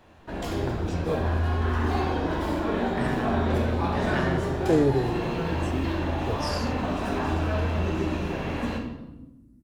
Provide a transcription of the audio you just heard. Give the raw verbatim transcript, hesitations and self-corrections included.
Pero, pues...